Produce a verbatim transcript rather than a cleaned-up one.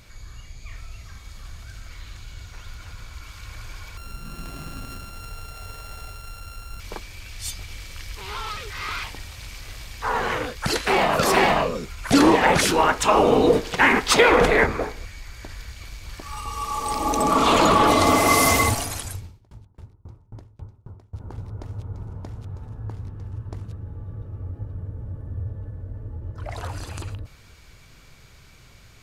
Do as you are told and kill him!